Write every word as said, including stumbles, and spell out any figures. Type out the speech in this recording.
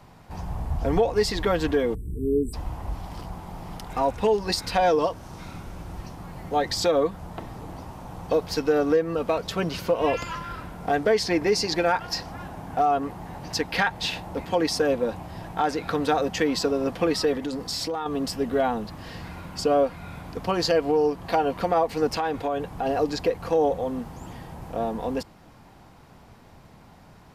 And what this is going to do is I'll pull this tail up like so, up to the limb about twenty foot up, and basically this is going to act um, to catch the pulley saver as it comes out of the tree, so that the pulley saver doesn't slam into the ground. So the pulley saver will kind of come out from the tying point and it'll just get caught on um, on this